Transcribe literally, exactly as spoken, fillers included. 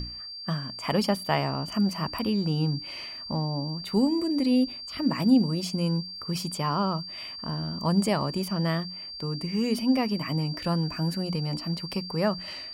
아, 잘 오셨어요. 삼사팔일 님. 어, 좋은 분들이 참 많이 모이시는 곳이죠. 어, 언제 어디서나 또 늘 생각이 나는 그런 방송이 되면 참 좋겠고요.